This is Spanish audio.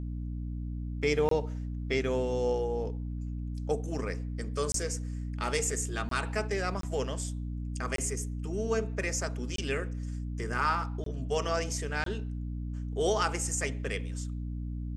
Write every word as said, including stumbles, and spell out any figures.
pero, pero ocurre. Entonces, a veces la marca te da más bonos, a veces tu empresa, tu dealer, te da un bono adicional, o a veces hay premios.